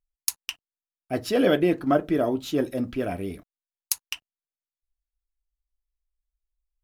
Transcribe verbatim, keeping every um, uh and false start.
Achiel e adek mar piero auchiel en piero ariyo.